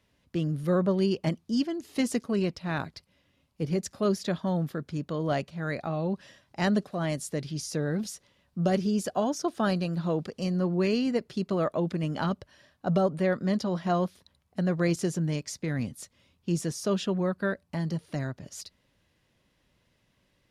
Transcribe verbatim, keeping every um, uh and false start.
being verbally and even physically attacked. It hits close to home for people like Harry O and the clients that he serves. But he's also finding hope in the way that people are opening up about their mental health and the racism they experience. He's a social worker and a therapist.